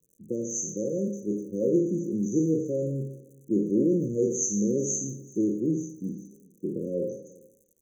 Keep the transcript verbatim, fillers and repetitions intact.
Das Wort wird häufig im Sinne von gewohnheitsmäßig so richtig gebraucht.